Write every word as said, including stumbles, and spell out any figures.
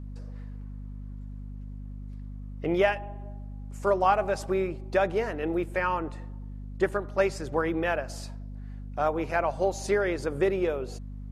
And yet, for a lot of us, we dug in and we found different places where he met us. Uh, we had a whole series of videos